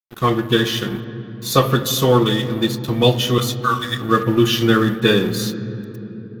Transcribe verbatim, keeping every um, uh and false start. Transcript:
The congregation suffered sorely in these tumultuous early revolutionary days.